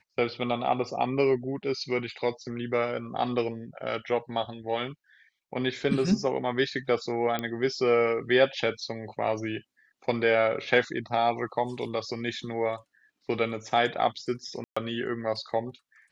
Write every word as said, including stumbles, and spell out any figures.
Selbst wenn dann alles andere gut ist, würde ich trotzdem lieber einen anderen äh, Job machen wollen. Und ich finde, es ist Mhm. auch immer wichtig, dass so eine gewisse Wertschätzung quasi von der Chefetage kommt und dass du nicht nur so deine Zeit absitzt und dann nie irgendwas kommt.